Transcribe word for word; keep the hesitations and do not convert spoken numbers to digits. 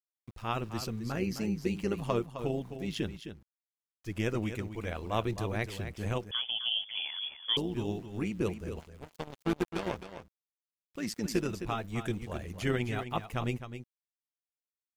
part of this amazing beacon of hope called Vision. Together we can put our love into action to help build or rebuild their life. Please consider the part you can play during our upcoming